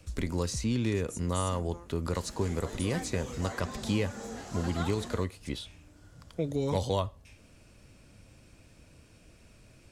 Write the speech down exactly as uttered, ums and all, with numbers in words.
пригласили на вот городское мероприятие, на катке мы будем делать караоке-квиз. Ого. Ого.